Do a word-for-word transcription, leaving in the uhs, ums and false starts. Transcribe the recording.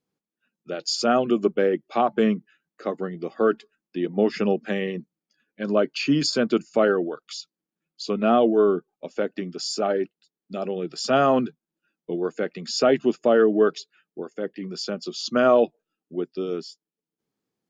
That sound of the bag popping, covering the hurt, the emotional pain, and like cheese-scented fireworks. So now we're affecting the sight, not only the sound, but we're affecting sight with fireworks. We're affecting the sense of smell with the